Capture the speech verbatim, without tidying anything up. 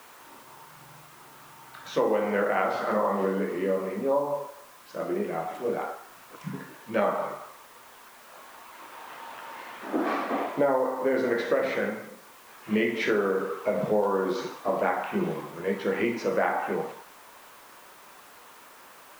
So when they're asked, ano ang relihiyon ninyo? Sabi nila, wala. None. Now, there's an expression, nature abhors a vacuum, or nature hates a vacuum.